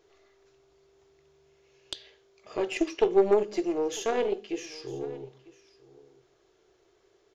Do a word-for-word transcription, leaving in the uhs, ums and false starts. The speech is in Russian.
хочу чтобы мультик малышарики шел